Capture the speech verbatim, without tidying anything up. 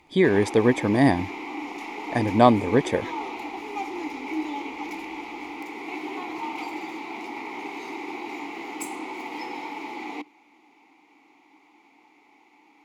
Here is the richer man, and none the richer.